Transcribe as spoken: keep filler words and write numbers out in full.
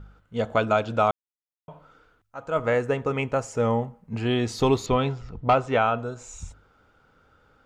e a qualidade da água através da implementação de soluções baseadas